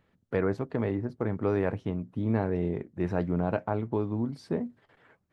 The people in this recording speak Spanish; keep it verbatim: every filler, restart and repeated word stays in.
Pero eso que me dices, por ejemplo, de Argentina, de desayunar algo dulce,